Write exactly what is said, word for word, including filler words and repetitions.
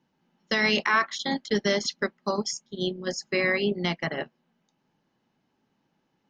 The reaction to this proposed scheme was very negative.